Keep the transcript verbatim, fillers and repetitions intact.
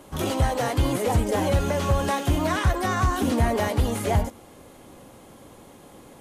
Kinganganizi hata embe mona kinganga. Kinganganizi hata